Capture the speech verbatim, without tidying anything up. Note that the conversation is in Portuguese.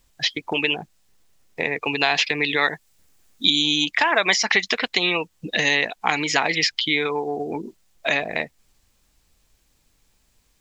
Acho que combinar, é, combinar acho que é melhor. E, cara, mas você acredita que eu tenho é, amizades que eu é,